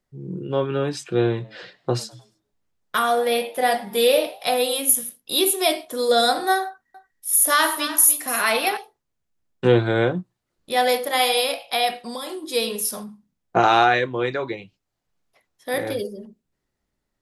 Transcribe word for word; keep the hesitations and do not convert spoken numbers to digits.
Nome não é estranho. Nossa, A letra D é Is- Svetlana Savitskaya aham. e a letra E é Mãe Jameson. Ah, é mãe de alguém. É. Certeza.